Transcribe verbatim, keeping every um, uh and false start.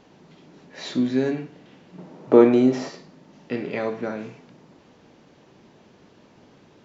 Suzann Burnice and Alvie